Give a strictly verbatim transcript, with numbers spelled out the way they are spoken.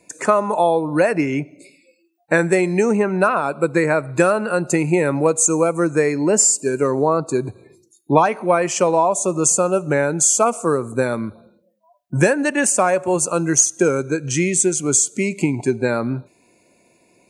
come already, and they knew him not, but they have done unto him whatsoever they listed or wanted. Likewise shall also the Son of Man suffer of them. Then the disciples understood that Jesus was speaking to them.